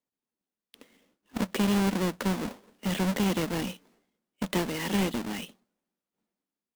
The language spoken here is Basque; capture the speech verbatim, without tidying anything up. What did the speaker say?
Aukera hor daukagu, erronka ere bai, eta beharra ere bai.